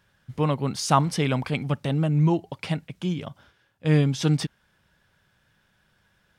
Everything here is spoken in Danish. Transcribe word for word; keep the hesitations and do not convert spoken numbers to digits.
i bund og grund samtale omkring, hvordan man må og kan agere. Øhm, sådan til